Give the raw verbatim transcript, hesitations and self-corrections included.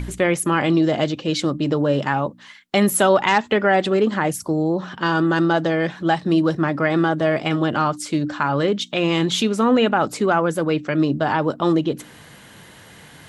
was very smart and knew that education would be the way out. And so after graduating high school, um, my mother left me with my grandmother and went off to college. And she was only about two hours away from me, but I would only get to